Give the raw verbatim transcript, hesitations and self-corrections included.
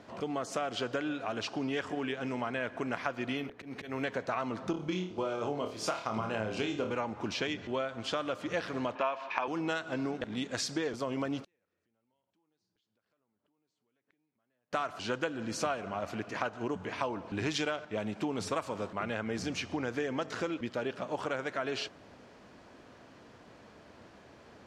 ثم صار جدل على شكون ياخذ، لأنه معناها كنا حذرين، كان هناك تعامل طبي وهما في صحة معناها جيدة برغم كل شيء. وإن شاء الله في آخر المطاف حاولنا أنه لأسباب هيومانيتير تعرف الجدل اللي صاير مع في الاتحاد الأوروبي حول الهجرة، يعني تونس رفضت معناها ما يلزمش يكون هذا مدخل بطريقة أخرى. هذاك علاش